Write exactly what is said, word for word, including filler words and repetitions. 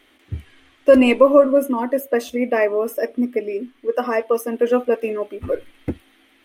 The neighborhood was not especially diverse ethnically, with a high percentage of Latino people.